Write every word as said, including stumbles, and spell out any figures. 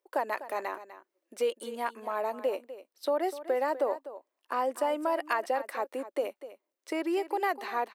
ᱠᱟᱱᱟᱜ ᱠᱟᱱᱟ ᱡᱮ ᱤᱧᱟᱹᱜ ᱢᱟᱲᱟᱝ ᱨᱮ ᱥᱚᱨᱮᱥ ᱯᱮᱲᱟ ᱫᱚ ᱟᱞᱡᱟᱭᱢᱟᱨ ᱟᱡᱟᱨ ᱠᱷᱟᱹᱛᱤᱨ ᱛᱮ ᱪᱟᱹᱨᱤᱭᱟᱹ ᱠᱚᱱᱟ ᱫᱷᱟᱨ